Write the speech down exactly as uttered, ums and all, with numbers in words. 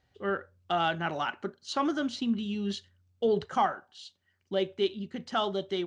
or uh, not a lot, but some of them seem to use old cards. Like that, you could tell that they